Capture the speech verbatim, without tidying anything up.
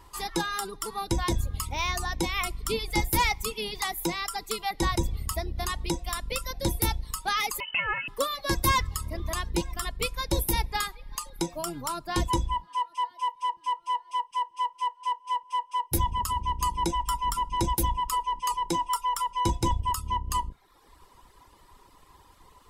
Setando com vontade, ela tem dezessete e já senta de verdade. Senta na pica, na pica do seta, vai sentar com vontade. Senta na pica, na pica do seta, com vontade.